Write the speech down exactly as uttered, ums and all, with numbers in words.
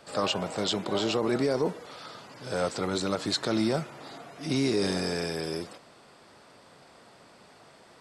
Están sometidos a un proceso abreviado eh, a través de la Fiscalía y... Eh,